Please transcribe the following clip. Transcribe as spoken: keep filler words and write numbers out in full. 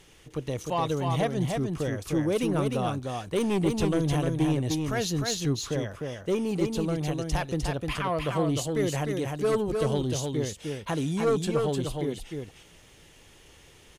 Put their Father, their Father in heaven, in heaven through prayer, through, through waiting, through waiting on, God. on God. They needed they to learn how to be in His presence through prayer. prayer. They needed they to learn how to tap into the power of the Holy Spirit, how to get filled with the Holy Spirit, how to yield to the Holy Spirit.